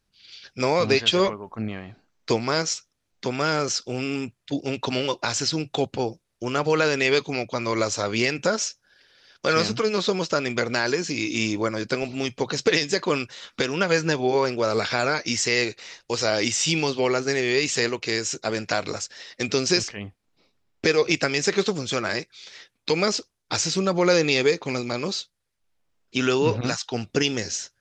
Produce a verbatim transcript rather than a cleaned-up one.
No, de ¿Cómo se hace hecho, fuego con nieve? tomas, tomas un, pu- un- como un- haces un copo, una bola de nieve como cuando las avientas. Bueno, Sí. nosotros no somos tan invernales y, y, bueno, yo tengo muy poca experiencia con, pero una vez nevó en Guadalajara y sé, o sea, hicimos bolas de nieve y sé lo que es aventarlas. Entonces, Ok. pero, y también sé que esto funciona, ¿eh? Tomas, haces una bola de nieve con las manos y luego Ujú. las comprimes.